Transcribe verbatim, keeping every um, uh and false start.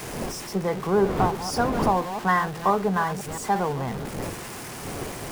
to the group of so-called planned organized settlement.